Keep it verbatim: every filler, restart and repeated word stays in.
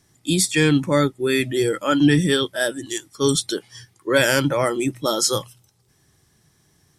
Eastern Parkway near Underhill Avenue, close to Grand Army Plaza.